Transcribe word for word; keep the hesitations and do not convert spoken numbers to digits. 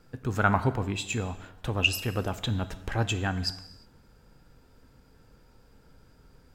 Tu w ramach opowieści o Towarzystwie Badawczym nad Pradziejami